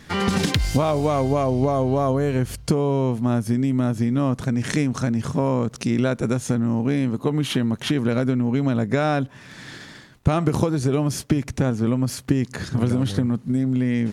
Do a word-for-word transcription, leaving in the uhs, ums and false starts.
וואו, וואו, וואו, וואו, וואו, ערב טוב, מאזינים, מאזינות, חניכים, חניכות, קהילת הדס הנעורים, וכל מי שמקשיב לרדיו נעורים על הגל. פעם בחודש זה לא מספיק, טל, זה לא מספיק, אבל זה מה שאתם נותנים לי,